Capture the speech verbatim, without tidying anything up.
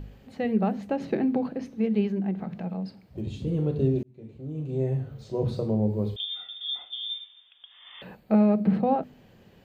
was das für ein Buch ist, wir lesen einfach daraus. Bevor